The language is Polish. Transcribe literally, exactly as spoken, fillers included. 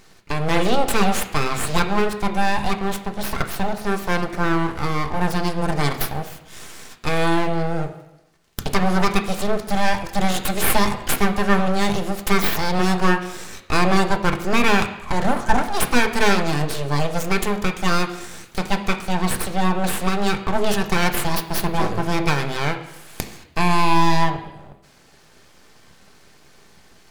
Największy stres. Ja byłem wtedy jakąś po prostu absolutną fanką e, Urodzonych Morderców. E, I to był chyba taki film, który, który rzeczywiście kształtował mnie i wówczas mojego, e, mojego partnera ró- również teatralnie o dziwo i wyznaczył takie, takie, takie właściwie myślenie również o teatrze, o sposobie opowiadania. E,